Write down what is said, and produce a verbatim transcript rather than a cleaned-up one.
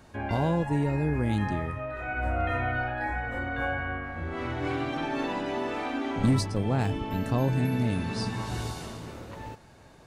all the other reindeer used to laugh and call him names.